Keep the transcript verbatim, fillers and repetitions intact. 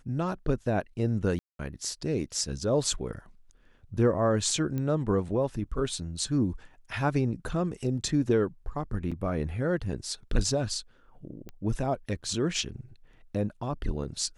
not put that in the United States as elsewhere. There are a certain number of wealthy persons who, having come into their property by inheritance, possess, without exertion and opulence,